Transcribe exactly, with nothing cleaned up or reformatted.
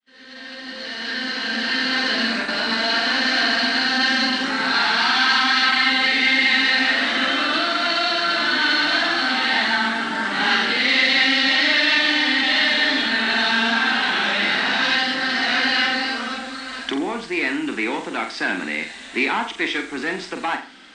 Towards the end of the Orthodox ceremony, the Archbishop presents the Bible.